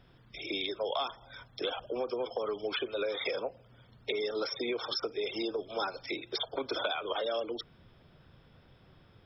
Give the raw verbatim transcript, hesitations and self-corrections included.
oo ah umada marka hore mooshin laga keeno ee la siiyo fursad ay iyadu maartay isku difaacdo waxyaabo